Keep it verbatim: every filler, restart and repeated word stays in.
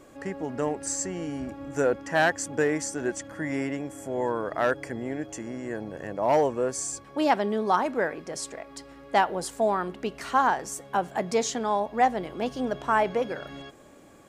People don't see the tax base that it's creating for our community and, and all of us. We have a new library district that was formed because of additional revenue, making the pie bigger.